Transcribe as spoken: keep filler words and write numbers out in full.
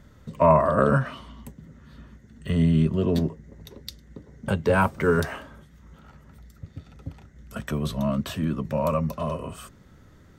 are a little adapter that goes on to the bottom of